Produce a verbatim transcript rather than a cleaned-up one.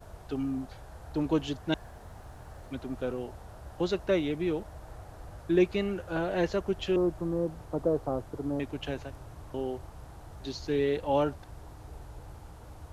तुम तुमको जितना में तुम करो, हो सकता है ये भी हो। लेकिन अ, ऐसा कुछ तुम्हें पता है शास्त्र में कुछ ऐसा हो जिससे और